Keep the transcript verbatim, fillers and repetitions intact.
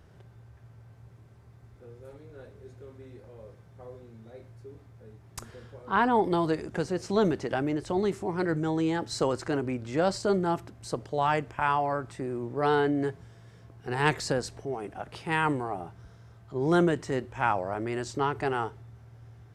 I don't know that, because it's limited. I mean, it's only four hundred milliamps, so it's going to be just enough supplied power to run an access point, a camera, limited power. I mean, it's not going to